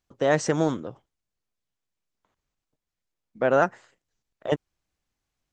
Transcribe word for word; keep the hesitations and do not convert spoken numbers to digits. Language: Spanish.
a ese mundo, ¿verdad?